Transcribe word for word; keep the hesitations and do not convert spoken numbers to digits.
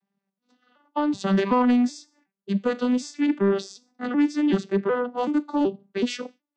On Sunday mornings, he put on his slippers and reads a newspaper on the cold patio.